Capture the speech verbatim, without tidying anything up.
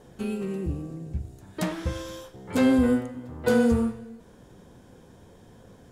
Ooh, ooh.